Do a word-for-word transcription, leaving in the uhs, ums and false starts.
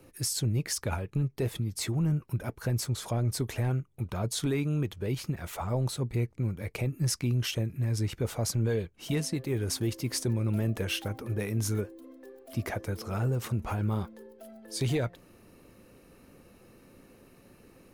ist zunächst gehalten, Definitionen und Abgrenzungsfragen zu klären, um darzulegen, mit welchen Erfahrungsobjekten und Erkenntnisgegenständen er sich befassen will. Hier seht ihr das wichtigste Monument der Stadt und der Insel, die Kathedrale von Palma. Sicher.